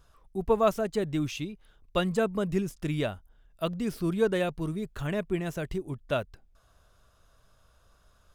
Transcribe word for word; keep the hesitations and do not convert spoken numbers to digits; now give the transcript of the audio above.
उपवासाच्या दिवशी पंजाबमधील स्त्रिया अगदी सूर्योदयापूर्वी खाण्यापिण्यासाठी उठतात.